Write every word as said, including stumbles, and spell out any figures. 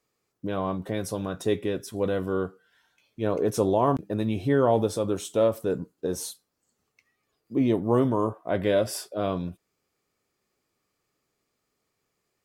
you know, I'm canceling my tickets, whatever, you know, it's alarming. And then you hear all this other stuff that is you know, rumor, I guess. Um,